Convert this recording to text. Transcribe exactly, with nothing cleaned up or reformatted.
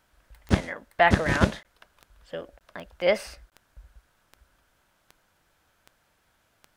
and they're back around. So like this.